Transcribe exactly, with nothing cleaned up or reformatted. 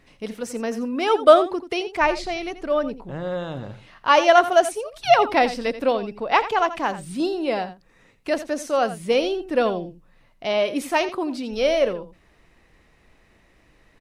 Ele falou assim, mas o meu banco tem caixa eletrônico. Ah. Aí ela falou assim, o que é o caixa eletrônico? É aquela casinha que as pessoas entram é, e saem com dinheiro?